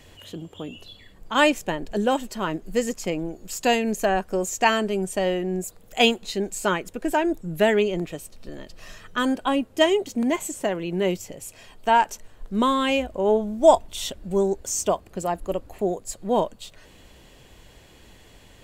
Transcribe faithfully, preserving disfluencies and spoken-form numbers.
point. I've spent a lot of time visiting stone circles, standing stones, ancient sites, because I'm very interested in it. And I don't necessarily notice that my watch will stop, because I've got a quartz watch.